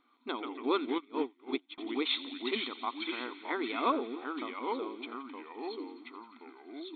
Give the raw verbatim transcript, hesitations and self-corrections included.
No wonder the old witch wished the tinderbox for her very own, thought the soldier.